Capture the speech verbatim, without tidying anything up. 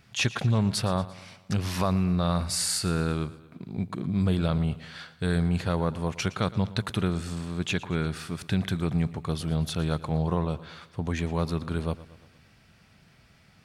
cieknąca wanna z mailami Michała Dworczyka. No, te, które wyciekły w, w tym tygodniu, pokazujące, jaką rolę w obozie władzy odgrywa